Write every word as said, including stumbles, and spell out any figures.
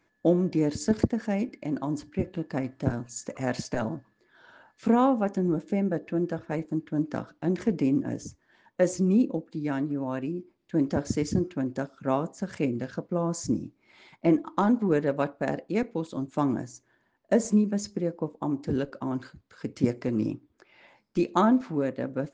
om deursigtigheid en aanspreeklikheid te herstel. Vrae wat in November twintig vyfentwintig ingedien is, is nie op die Januarie twintig sesentwintig raadsagenda geplaas nie, en antwoorde wat per e-pos ontvang is, is nie bespreek of amptelik aangeteken nie. Die antwoorde